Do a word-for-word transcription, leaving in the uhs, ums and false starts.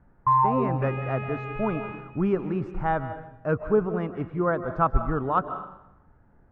understand that at this point, we at least have equivalent, if you're at the top of your luck,